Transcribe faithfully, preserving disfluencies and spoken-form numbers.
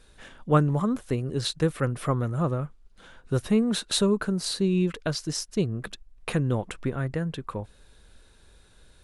When one thing is different from another, the things so conceived as distinct cannot be identical.